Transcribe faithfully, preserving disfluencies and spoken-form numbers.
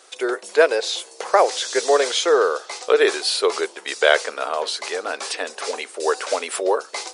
Mister Dennis Prout. Good morning, sir. But it is so good to be back in the house again on ten twenty-four twenty-four.